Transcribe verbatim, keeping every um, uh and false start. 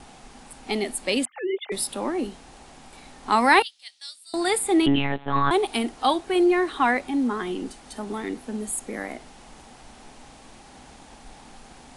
And it's based on a true story. All right, get those listening ears on and open your heart and mind to learn from the Spirit.